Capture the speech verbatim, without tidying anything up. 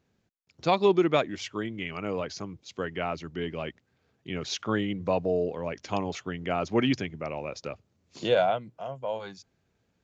Talk a little bit about your screen game. I know like some spread guys are big, like, you know, screen, bubble, or like tunnel screen guys. What do you think about all that stuff? Yeah, I'm, I've always